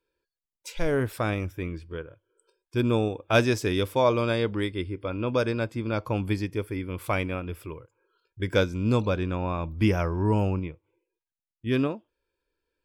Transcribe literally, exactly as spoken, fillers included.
Terrifying things, brother. To know, as you say, you fall down and you break your hip and nobody not even come visit you for even find you on the floor. Because nobody know want to be around you. You know?